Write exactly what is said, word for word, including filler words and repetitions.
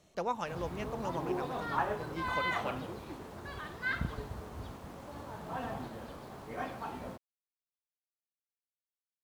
แต่ว่าหอยนางรมเนี่ยต้องระวังเลยนะมีขนขน